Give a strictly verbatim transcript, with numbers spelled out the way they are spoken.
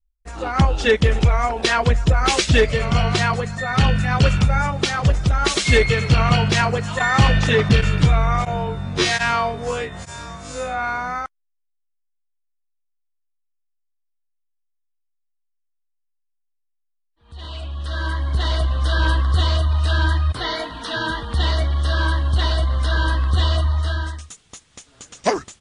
on chicken bone, now it's on chicken bone, now it's on, now it's on, now it's on chicken bone, now it's on chicken bone, now it's on.